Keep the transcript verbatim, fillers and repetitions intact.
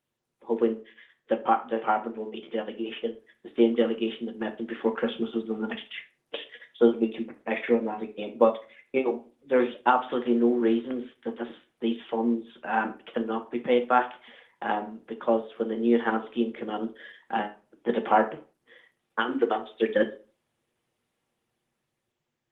hoping the department will meet a delegation, the same delegation that met them before Christmas was in the next two, so that we can put pressure on that again. But you know, there's absolutely no reasons that this, these funds um, cannot be paid back, um, because when the new enhanced scheme came in, uh, the department and the Minister did